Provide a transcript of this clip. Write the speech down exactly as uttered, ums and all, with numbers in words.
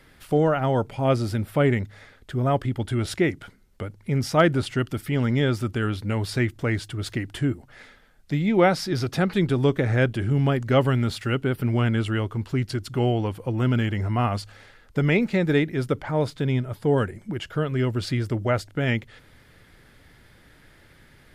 four-hour pauses in fighting to allow people to escape. But inside the Strip, the feeling is that there is no safe place to escape to. The U S is attempting to look ahead to who might govern the Strip if and when Israel completes its goal of eliminating Hamas. The main candidate is the Palestinian Authority, which currently oversees the West Bank.